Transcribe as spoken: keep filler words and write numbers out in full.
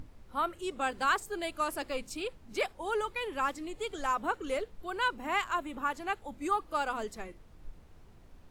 हम ई बर्दाश्त नहि कऽ सकैत छी जे ओ लोकनि राजनीतिक लाभक लेल कोना भय आ विभाजनक उपयोग कऽ रहल छथि।